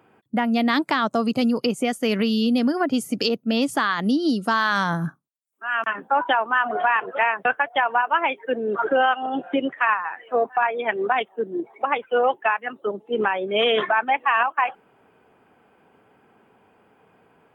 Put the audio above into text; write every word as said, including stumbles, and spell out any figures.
ดังยะนางกล่าวต่อวิทยุเอเชียเสรีในมื้อวันที่สิบเอ็ดเมษายนนี้ว่าอ่าเขาเจ้ามาหมู่บ้านจ้ะก็เขาเจ้าว่าบ่ให้ขึ้นเครื่องสินค้าโทรไปหั่นบ่ให้ขึ้นบ่ให้ซื้อโอกาสยามสงปีใหม่นี่ว่าแม่ค้าขาย